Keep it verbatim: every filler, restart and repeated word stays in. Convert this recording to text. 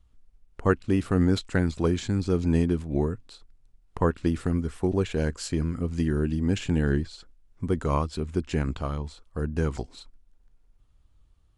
partly from mistranslations of native words, partly from the foolish axiom of the early missionaries, the gods of the Gentiles are devils.